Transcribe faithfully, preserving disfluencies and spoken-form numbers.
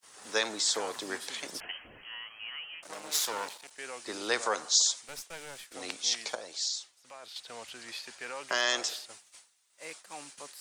Then we saw the repentance. And then we saw deliverance in each case. And